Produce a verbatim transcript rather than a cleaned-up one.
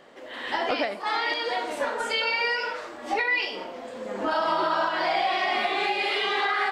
Okay. Okay. One, two, three.